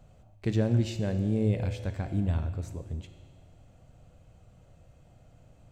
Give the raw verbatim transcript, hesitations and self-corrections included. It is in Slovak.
keďže angličtina nie je až taká iná ako slovenčina.